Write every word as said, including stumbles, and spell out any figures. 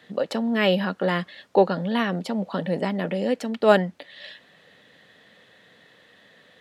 ở trong ngày hoặc là cố gắng làm trong một khoảng thời gian nào đấy ở trong tuần.